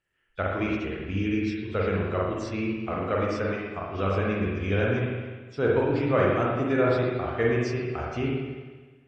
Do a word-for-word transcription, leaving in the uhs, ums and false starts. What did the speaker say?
Takových těch bílých s utaženou kapucí a rukavicemi a uzavřenými brýlemi, co je používají antiviráři a chemici a ti,